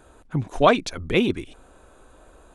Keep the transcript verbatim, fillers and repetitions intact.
I'm quite a baby.